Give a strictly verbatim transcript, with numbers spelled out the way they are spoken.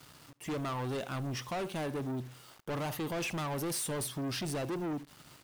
توی مغازه عموش کار کرده بود، با رفیقاش مغازه ساز فروشی زده بود